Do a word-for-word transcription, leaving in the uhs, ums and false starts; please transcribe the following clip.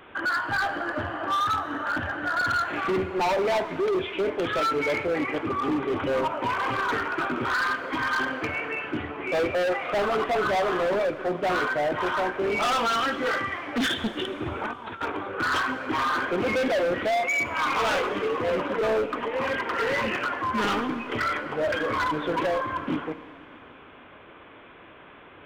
See, all you have to do is triple check it. That's where you get the music, though. Like, if someone comes out of nowhere and pulls down the trash or something. Oh, my arms. Have you been to Airshot? What? No. Is that what, this Airshot?